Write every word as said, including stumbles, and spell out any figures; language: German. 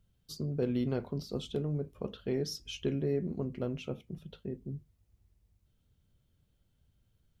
Berliner Kunstausstellung mit Porträts, Stillleben und Landschaften vertreten.